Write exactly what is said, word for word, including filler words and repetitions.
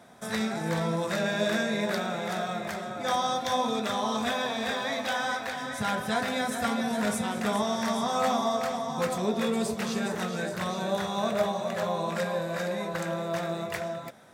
سرتری از تمام سردارا با تو درست میشه همه کارا.